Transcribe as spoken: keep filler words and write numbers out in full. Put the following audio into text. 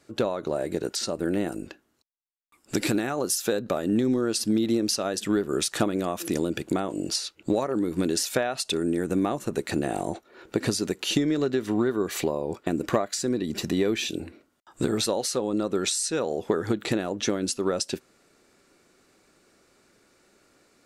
dogleg at its southern end. The canal is fed by numerous medium-sized rivers coming off the Olympic Mountains. Water movement is faster near the mouth of the canal because of the cumulative river flow and the proximity to the ocean. There is also another sill where Hood Canal joins the rest of